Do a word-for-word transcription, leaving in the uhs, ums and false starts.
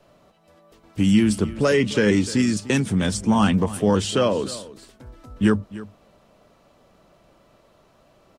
He used to play Jay-Z's infamous line before shows. You're